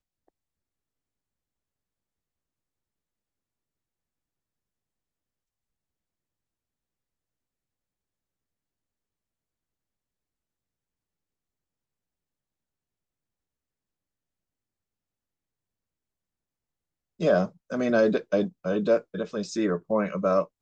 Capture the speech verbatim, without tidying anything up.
Yeah, I mean, I, d- I, I de- I definitely see your point about